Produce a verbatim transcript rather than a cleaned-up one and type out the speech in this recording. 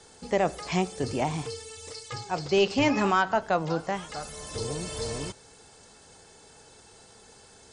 तरफ फेंक तो दिया है, अब देखें धमाका कब होता है।